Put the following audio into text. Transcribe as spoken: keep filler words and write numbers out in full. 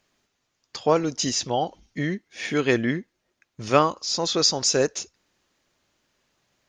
trois lotissement U Furelu, vingt, cent soixante-sept